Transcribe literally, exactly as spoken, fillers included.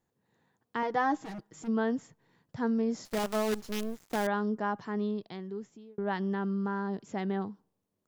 Ida Simmons, Thamizhavel G Sarangapani and Lucy Ratnammah Samuel